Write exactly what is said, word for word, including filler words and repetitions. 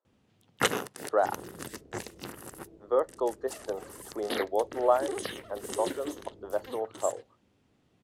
Graph. Vertical distance between the waterline and the bottom of the vessel hull.